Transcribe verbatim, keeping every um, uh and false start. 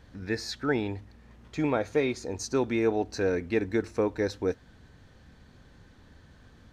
this screen to my face and still be able to get a good focus with